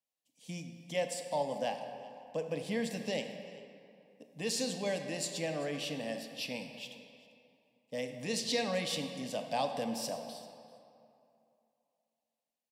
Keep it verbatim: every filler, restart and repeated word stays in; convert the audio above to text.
He gets all of that. But, but here's the thing. This is where this generation has changed. Okay? This generation is about themselves.